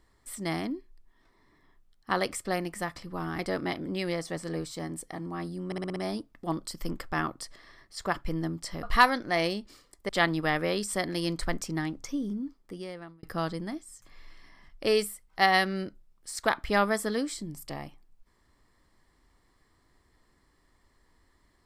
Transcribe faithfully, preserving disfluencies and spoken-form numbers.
listening. I'll explain exactly why I don't make New Year's resolutions and why you may want to think about scrapping them too. Apparently, the January, certainly in twenty nineteen, the year I'm recording this, is um, Scrap Your Resolutions Day.